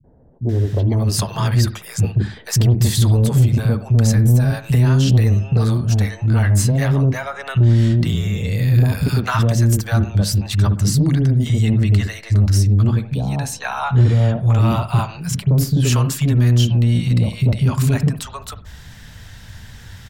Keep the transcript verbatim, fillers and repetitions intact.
Über den Sommer habe ich so gelesen, es gibt so und so viele unbesetzte Lehrstellen, also Stellen als Lehrer und Lehrerinnen, die äh, nachbesetzt werden müssen. Ich glaube, das wurde dann eh irgendwie geregelt und das sieht man auch irgendwie jedes Jahr. Oder ähm, es gibt schon viele Menschen, die, die, die auch vielleicht den Zugang zum